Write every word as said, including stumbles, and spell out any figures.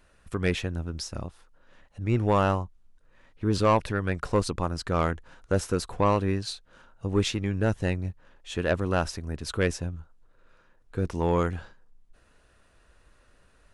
affirmation of himself, and meanwhile he resolved to remain close upon his guard, lest those qualities of which he knew nothing should everlastingly disgrace him. Good Lord!